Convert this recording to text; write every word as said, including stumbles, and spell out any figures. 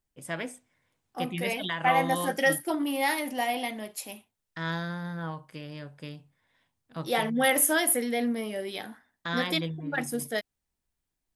¿sabes? Que Ok, tienes el para arroz nosotros y... comida es la de la noche Ah, ok, ok, y ok. almuerzo es el del mediodía. ¿No Ah, el tienen del almuerzo mediodía. ustedes?